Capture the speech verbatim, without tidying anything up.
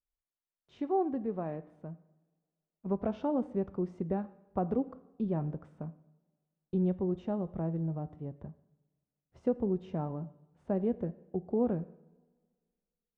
«Чего он добивается?» – вопрошала Светка у себя, подруг и Яндекса. И не получала правильного ответа. Все получала – советы, укоры.